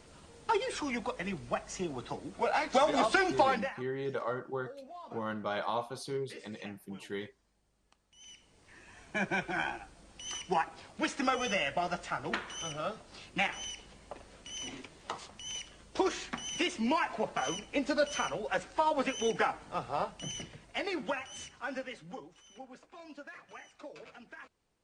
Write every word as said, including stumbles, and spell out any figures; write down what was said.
Are you sure you've got any wax here at all? Well, actually, well we'll soon find out. Period artwork worn by officers and infantry. Right, whisk them over there by the tunnel. Uh-huh. Now, push this microphone into the tunnel as far as it will go. Uh-huh. Any wax under this roof will respond to that wax cord and that...